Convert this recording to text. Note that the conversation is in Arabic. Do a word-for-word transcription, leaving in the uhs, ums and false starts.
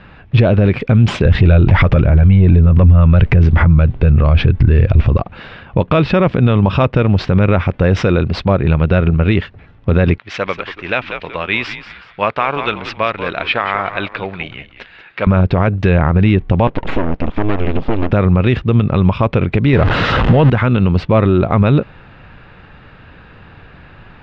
جاء ذلك أمس خلال الإحاطة الإعلامية اللي نظمها مركز محمد بن راشد للفضاء. وقال شرف أن المخاطر مستمرة حتى يصل المسبار إلى مدار المريخ، وذلك بسبب اختلاف التضاريس وتعرض المسبار للأشعة الكونية. كما تعد عملية تباطؤ سرعة القمر لدخول مدار المريخ ضمن المخاطر الكبيرة، موضحا أن مسبار الأمل